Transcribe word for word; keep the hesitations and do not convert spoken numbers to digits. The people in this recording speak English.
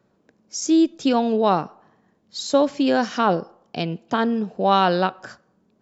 See Tiong Wah Sophia Hull and Tan Hwa Luck